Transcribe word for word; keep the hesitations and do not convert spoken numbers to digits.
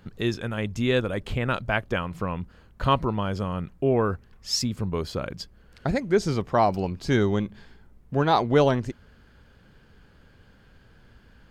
is an idea that I cannot back down from, compromise on, or see from both sides. I think this is a problem, too, when we're not willing to